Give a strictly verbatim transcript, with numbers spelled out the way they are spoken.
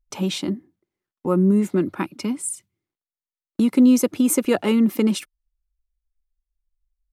meditation or a movement practice. You can use a piece of your own finished